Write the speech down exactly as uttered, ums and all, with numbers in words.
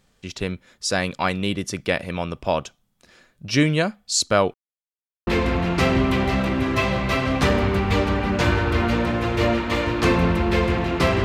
him saying I needed to get him on the pod. Junior, spelled